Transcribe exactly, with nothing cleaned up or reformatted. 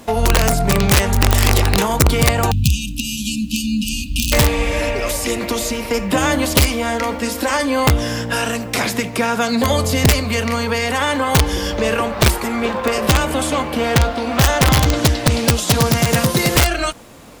Pulas mi mente, ya no quiero. Lo siento si hice daño, es que ya no te extraño. Arrancaste cada noche de invierno y verano. Me rompiste en mil pedazos, no quiero tu mano. Mi ilusión era